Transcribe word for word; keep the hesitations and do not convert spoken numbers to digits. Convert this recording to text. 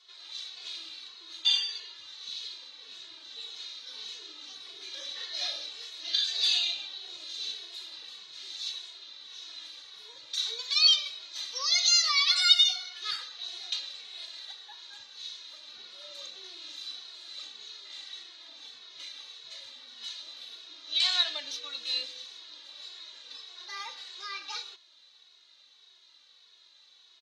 ஸ்கூலுக்கு